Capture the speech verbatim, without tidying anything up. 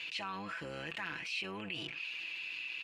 昭和大修理。